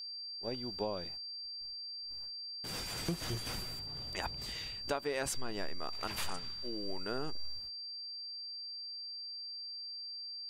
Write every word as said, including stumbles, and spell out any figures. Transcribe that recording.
Why you boy? Okay. Ja, da wir erstmal ja immer anfangen ohne